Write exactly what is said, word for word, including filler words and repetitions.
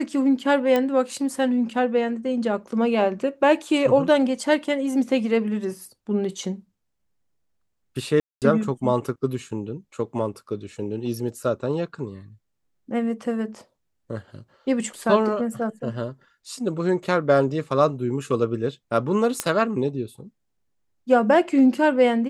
ki Hünkar beğendi. Bak şimdi sen Hünkar beğendi deyince aklıma geldi. Belki Hı hı. oradan geçerken İzmit'e girebiliriz bunun için. Bir şey Ne diyeceğim, çok diyorsun? mantıklı düşündün. Çok mantıklı düşündün. İzmit zaten yakın yani. Evet, evet. Hı hı. Bir buçuk saatlik Sonra hı mesafe. hı. Şimdi bu Hünkar beğendiği falan duymuş olabilir. Ya bunları sever mi, ne diyorsun? Ya belki Hünkar beğendi